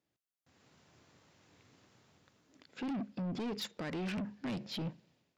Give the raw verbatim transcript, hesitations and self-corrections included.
фильм индеец в париже найти